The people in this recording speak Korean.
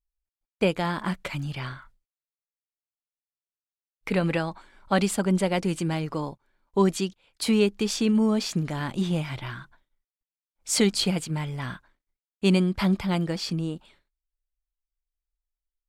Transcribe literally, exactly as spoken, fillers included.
때가 악하니라. 그러므로 어리석은 자가 되지 말고 오직 주의 뜻이 무엇인가 이해하라. 술 취하지 말라. 이는 방탕한 것이니